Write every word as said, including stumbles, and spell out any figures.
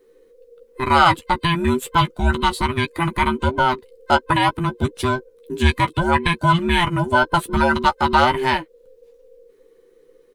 ਰਾਜ ਅਤੇ municipal code ਦਾ ਸਰਵੇਖਣ ਕਰਨ ਤੋਂ ਬਾਅਦ ਆਪਣੇ ਆਪ ਨੂੰ ਪੁੱਛੋ ਜੇਕਰ ਤੁਹਾਡੇ ਕੋਲ ਮੇਅਰ ਨੂੰ ਵਾਪਸ ਬੁਲਾਉਣ ਦਾ ਆਧਾਰ ਹੈ।